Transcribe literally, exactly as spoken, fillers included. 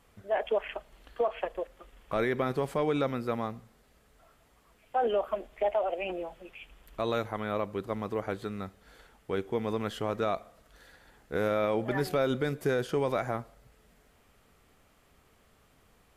لا توفى توفى توفى قريبا توفى ولا من زمان؟ صار له ثلاثة وأربعين يوم. الله يرحمه يا رب ويتغمد روحه الجنة ويكون من ضمن الشهداء. أه وبالنسبة يعني. للبنت شو وضعها؟